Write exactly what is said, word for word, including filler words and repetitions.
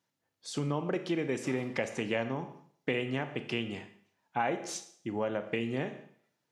Su nombre quiere decir en castellano peña pequeña. Aitz igual a peña.